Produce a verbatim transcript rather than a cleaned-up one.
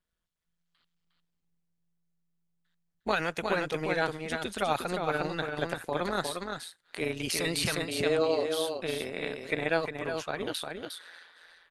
Bueno, te Bueno, cuento, te mira, cuento, yo mira, estoy yo estoy trabajando para trabajando unas para unas plataformas plataformas que que licencian licencian videos videos eh, eh, generados por generados por usuarios. usuarios